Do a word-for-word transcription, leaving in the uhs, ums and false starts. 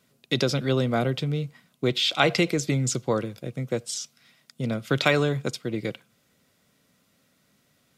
it doesn't really matter to me, which I take as being supportive. I think that's, you know, for Tyler, that's pretty good.